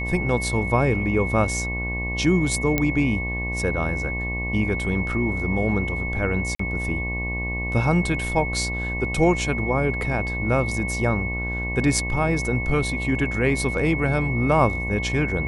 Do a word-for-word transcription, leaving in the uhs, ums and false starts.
Think not so vilely of us, Jews though we be, said Isaac, eager to improve the moment of apparent sympathy. The hunted fox, the tortured wild cat, loves its young. The despised and persecuted race of Abraham love their children.